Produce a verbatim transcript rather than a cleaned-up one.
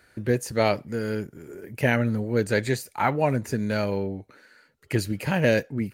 bits about the cabin in the woods. I just I wanted to know because we kind of we